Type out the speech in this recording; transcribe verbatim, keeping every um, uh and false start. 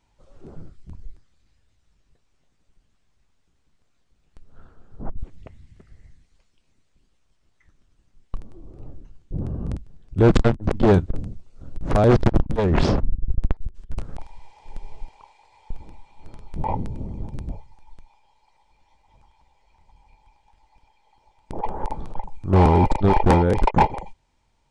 Let's begin. Five players. No, it's not correct.